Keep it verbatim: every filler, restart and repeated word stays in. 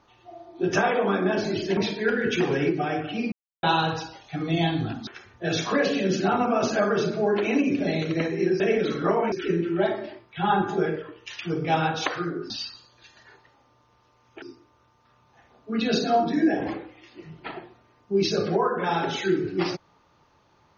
The title of my message is Spiritually by Keeping God's Commandments. As Christians, none of us ever support anything that is, is growing in direct conflict with God's truths. We just don't do that. We support God's truth. We